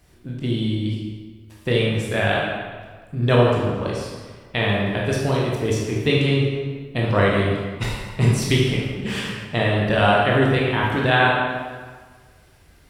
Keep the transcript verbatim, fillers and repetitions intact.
the things that no one can replace. And at this point, it's basically thinking and writing and speaking. And uh, everything after that